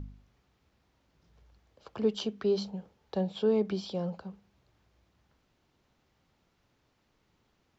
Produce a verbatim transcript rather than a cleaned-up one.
включи песню танцуй обезьянка